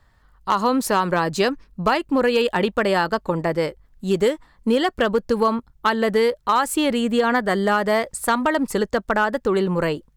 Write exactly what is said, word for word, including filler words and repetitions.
அஹோம் சாம்ராஜ்யம் பைக் முறையை அடிப்படையாகக் கொண்டது, இது நிலப்பிரபுத்துவம் அல்லது ஆசிய ரீதியானதல்லாத சம்பளம் செலுத்தப்படாத தொழில்முறை.